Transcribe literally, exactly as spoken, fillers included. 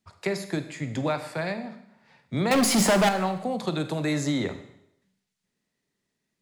Qu'est-ce que tu dois faire, même si ça va à l'encontre de ton désir?